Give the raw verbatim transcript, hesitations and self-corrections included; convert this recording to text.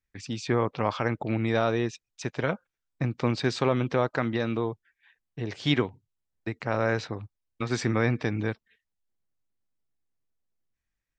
ejercicio, trabajar en comunidades, etcétera. Entonces solamente va cambiando el giro de cada eso. No sé si me voy a entender.